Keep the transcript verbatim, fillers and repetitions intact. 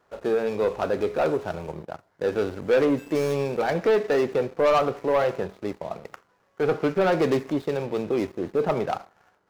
같은 거 바닥에 깔고 자는 겁니다. 그래서 very thin blanket that you can put on the floor and can sleep on it. 그래서 불편하게 느끼시는 분도 있을 듯 합니다.